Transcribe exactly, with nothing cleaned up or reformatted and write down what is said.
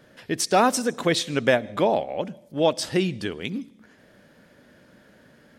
It starts as a question about God, what's he doing?